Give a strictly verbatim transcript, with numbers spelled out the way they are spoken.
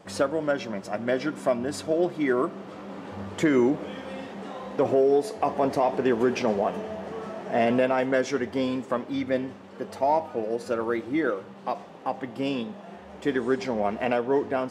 Several measurements. I measured from this hole here to the holes up on top of the original one. And then I measured again from even the top holes that are right here up, up again to the original one. And I wrote down